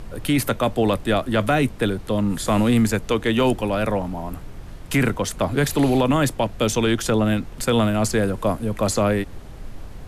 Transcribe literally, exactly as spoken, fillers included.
kiistakapulat ja, ja väittelyt on saanut ihmiset oikein joukolla eroamaan kirkosta. yhdeksänkymmentäluvulla naispappeus oli yksi sellainen, sellainen asia, joka, joka sai